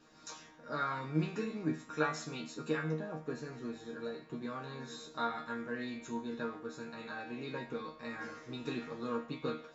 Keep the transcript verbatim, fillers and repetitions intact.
Uh, mingling with classmates. Okay, I'm the type of person who's uh, like, to be honest, uh, I'm very jovial type of person, and I really like to uh, mingle with a lot of people.